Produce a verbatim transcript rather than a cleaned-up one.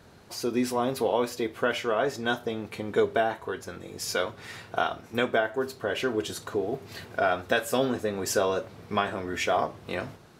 So these lines will always stay pressurized. Nothing can go backwards in these. So um, no backwards pressure, which is cool. Um, that's the only thing we sell at my homebrew shop, you know.